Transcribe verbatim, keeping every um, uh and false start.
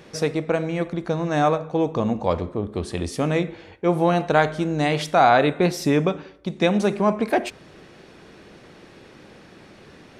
Essa aqui para mim, eu clicando nela, colocando um código que eu selecionei, eu vou entrar aqui nesta área e perceba que temos aqui um aplicativo.